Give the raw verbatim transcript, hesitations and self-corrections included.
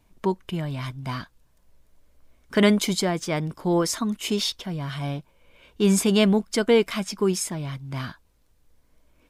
극복되어야 한다. 그는 주저하지 않고 성취시켜야 할 인생의 목적을 가지고 있어야 한다.